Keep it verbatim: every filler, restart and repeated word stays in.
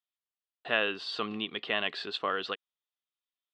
has some neat mechanics as far as like